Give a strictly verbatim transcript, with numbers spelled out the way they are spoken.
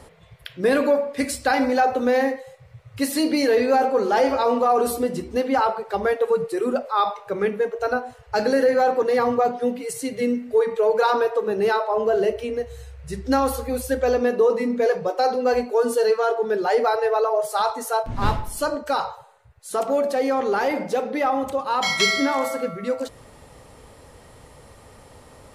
मेरे को fix time मिला तो मैं किसी भी रविवार को लाइव आऊंगा और उसमें जितने भी आपके कमेंट है वो जरूर आप कमेंट में बताना। अगले रविवार को नहीं आऊंगा क्योंकि इसी दिन कोई प्रोग्राम है तो मैं नहीं आ पाऊंगा, लेकिन जितना हो सके उससे पहले मैं दो दिन पहले बता दूंगा कि कौन से रविवार को मैं लाइव आने वाला हूं। और साथ ही साथ आप सबका सपोर्ट चाहिए और लाइव जब भी आऊं तो आप जितना हो सके वीडियो को